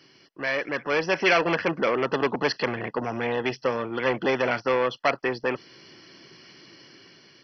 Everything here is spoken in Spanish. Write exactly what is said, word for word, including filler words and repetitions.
¿Me, ¿Me puedes decir algún ejemplo? No te preocupes que me, como me he visto el gameplay de las dos partes del...